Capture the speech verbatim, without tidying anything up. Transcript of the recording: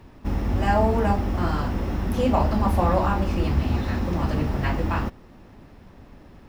แล้วแล้วที่บอกต้องมา follow up นี่คือยังไงอะคะคุณหมอจะเป็นคนนัดหรือเปล่า